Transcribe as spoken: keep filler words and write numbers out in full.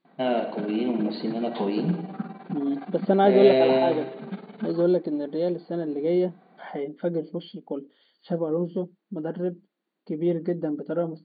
اه قويين ومنافسين لنا قويين. مم. بس انا عايز اقول لك على آه حاجه، عايز اقول لك ان الريال السنه اللي جايه هينفجر في وش الكل. شابي الونسو مدرب كبير جدا بطريقه